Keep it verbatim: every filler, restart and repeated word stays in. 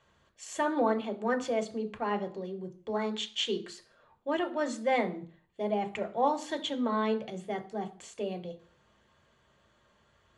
Someone had once asked me privately with blanched cheeks what it was then that after all such a mind as that left standing.